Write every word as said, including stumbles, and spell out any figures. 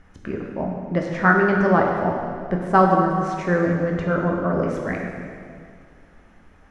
It's beautiful. It is charming and delightful, but seldom is this true in winter or early spring.